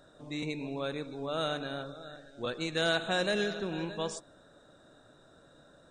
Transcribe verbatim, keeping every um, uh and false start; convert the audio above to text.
بهم ورضوانا وإذا حللتم فاصطادوا